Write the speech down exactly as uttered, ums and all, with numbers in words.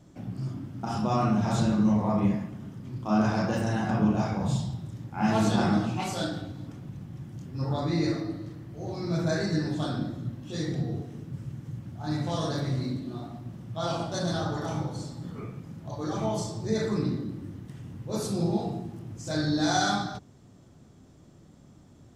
أخبرنا الحسن بن الربيع قال حدثنا أبو الأحوص عن الحسن بن الربيع ومن مفاريد المصنف شيخه يعني انفرد به. قال حدثنا أبو الأحوص. أبو الأحوص هي كنية واسمه سلام